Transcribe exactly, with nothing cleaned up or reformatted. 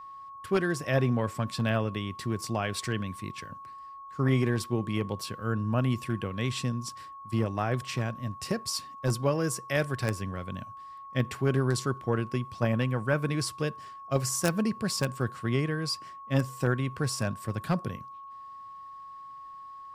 Twitter's adding more functionality to its live streaming feature. Creators will be able to earn money through donations, via live chat and tips, as well as advertising revenue. And Twitter is reportedly planning a revenue split of seventy percent for creators and thirty percent for the company.